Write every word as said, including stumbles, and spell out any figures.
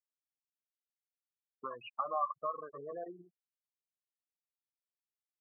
ماشي، انا هختار هنري.